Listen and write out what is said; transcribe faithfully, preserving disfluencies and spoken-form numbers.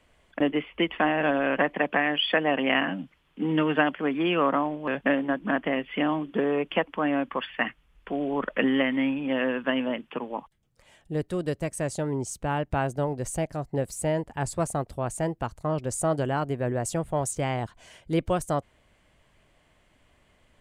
On a décidé de faire un rattrapage salarial. Nos employés auront une augmentation de quatre virgule un pour cent pour l'année vingt vingt-trois. Le taux de taxation municipale passe donc de cinquante-neuf cents à soixante-trois cents par tranche de cent dollars d'évaluation foncière. Les postes en